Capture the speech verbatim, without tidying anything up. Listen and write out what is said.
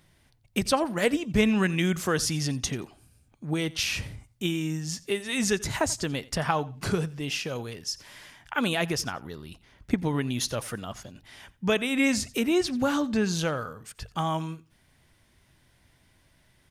It's already been renewed for a season two, which is, is is a testament to how good this show is. I mean, I guess not really. People renew stuff for nothing, but it is it is well deserved. Um,